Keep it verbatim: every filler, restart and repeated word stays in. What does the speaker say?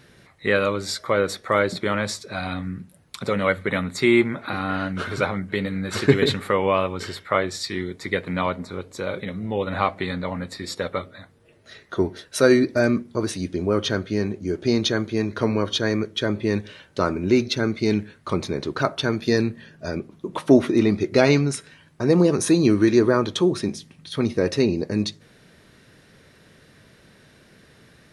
Yeah, that was quite a surprise, to be honest. Um, I don't know everybody on the team, and because I haven't been in this situation for a while, it was a surprise to to get the nod. But uh, you know, more than happy and honoured to step up. Yeah. Cool. So um, obviously you've been world champion, European champion, Commonwealth champion, Diamond League champion, Continental Cup champion, um, fourth at the Olympic Games, and then we haven't seen you really around at all since twenty thirteen. And